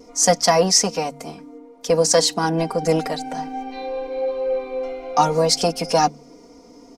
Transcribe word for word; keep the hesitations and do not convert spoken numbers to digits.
सच्चाई से कहते हैं कि वो सच मानने को दिल करता है, और वो इसलिए क्योंकि आप